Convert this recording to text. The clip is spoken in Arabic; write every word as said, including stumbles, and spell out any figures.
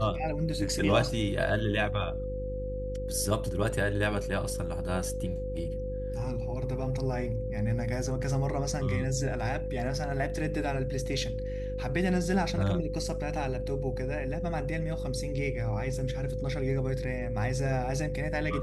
اه على ويندوز اكس بي اصلا. دلوقتي اقل لعبه، بالظبط دلوقتي اقل لعبه تلاقيها اصلا لوحدها ستين جيجا. اه الحوار ده بقى مطلع عيني، يعني انا كذا كذا مره مثلا جاي اه انزل العاب، يعني مثلا انا لعبت ريد ديد على البلاي ستيشن، حبيت انزلها عشان اكمل اه القصه بتاعتها على اللابتوب وكده، اللعبه معديه ال مية وخمسين جيجا، وعايزه مش عارف اتناشر جيجا بايت رام، عايزه عايزه امكانيات عاليه جدا.